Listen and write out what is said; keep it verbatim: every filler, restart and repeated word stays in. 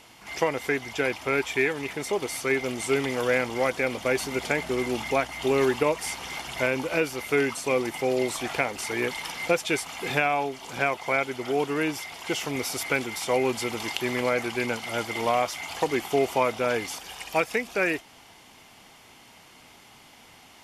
Trying to feed the jade perch here, and you can sort of see them zooming around right down the base of the tank, the little black blurry dots, and as the food slowly falls you can't see it. That's just how how cloudy the water is, just from the suspended solids that have accumulated in it over the last probably four or five days. I think they